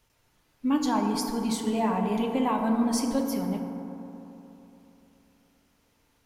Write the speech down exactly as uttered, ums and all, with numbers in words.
Ma già gli studi sulle ali rivelavano una situazione